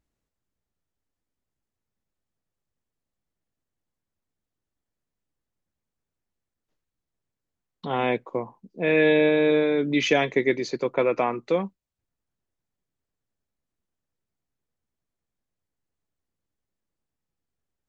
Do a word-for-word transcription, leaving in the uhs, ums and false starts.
Ah, ecco. Eh, dici anche che ti sei toccata tanto?